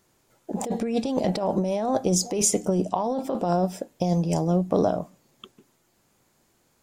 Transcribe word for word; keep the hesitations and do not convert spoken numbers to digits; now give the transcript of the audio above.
The breeding adult male is basically olive above and yellow below.